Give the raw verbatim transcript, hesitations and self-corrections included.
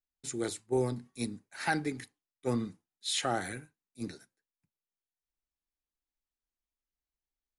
was born in Huntingdonshire, England.